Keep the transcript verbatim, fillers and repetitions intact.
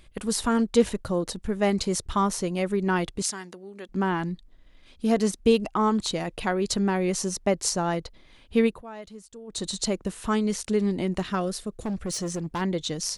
It was found difficult to prevent his passing every night beside the wounded man. He had his big armchair carried to Marius's bedside. He required his daughter to take the finest linen in the house for compresses and bandages.